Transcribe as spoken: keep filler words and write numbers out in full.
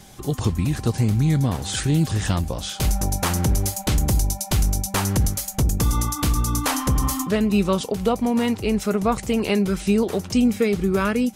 opgebiecht dat hij meermaals vreemd gegaan was. Wendy was op dat moment in verwachting en beviel op tien februari